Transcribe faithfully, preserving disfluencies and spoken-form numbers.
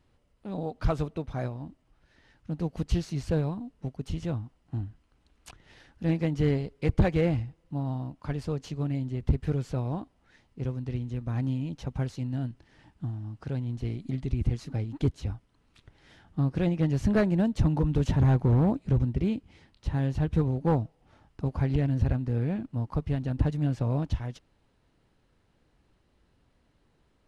어, 가서 또 봐요. 그럼 또 고칠 수 있어요? 못 고치죠? 응. 그러니까 이제 애타게 뭐 관리소 직원의 이제 대표로서 여러분들이 이제 많이 접할 수 있는 어, 그런 이제 일들이 될 수가 있겠죠. 어, 그러니까 이제 승강기는 점검도 잘하고 여러분들이 잘 살펴보고 또 관리하는 사람들 뭐 커피 한 잔 타주면서 잘